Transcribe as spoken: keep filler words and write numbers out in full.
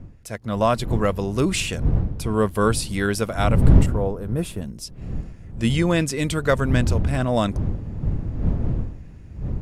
technological revolution to reverse years of out-of-control emissions. The U N's Intergovernmental Panel on